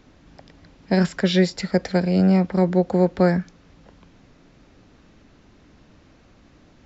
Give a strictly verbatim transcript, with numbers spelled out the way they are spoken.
расскажи стихотворение про букву п